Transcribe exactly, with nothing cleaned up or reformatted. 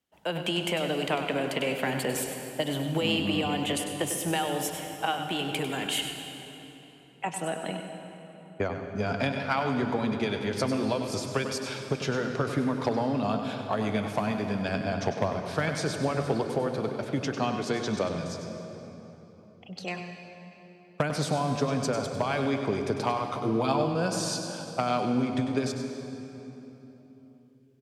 of detail that we talked about today, Francis, that is way beyond just the smells uh, being too much. Absolutely. Yeah, yeah, and how you're going to get it. If you're someone who loves the spritz, put your perfume or cologne on, are you going to find it in that natural product? Francis, wonderful. Look forward to the future conversations on this. Thank you. Francis Wong joins us bi-weekly to talk wellness. Uh, we do this